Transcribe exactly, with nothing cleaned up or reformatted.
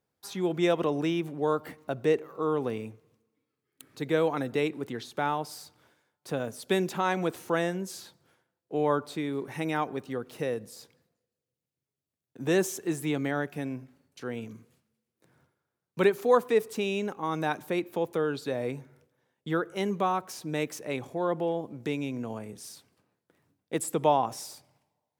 you will be able to leave work a bit early to go on a date with your spouse, to spend time with friends, or to hang out with your kids. This is the American dream. But at four fifteen on that fateful Thursday, your inbox makes a horrible binging noise. It's the boss.